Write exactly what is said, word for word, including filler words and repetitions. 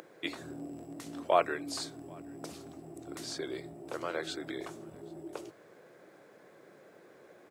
quadrants of the city. There might actually be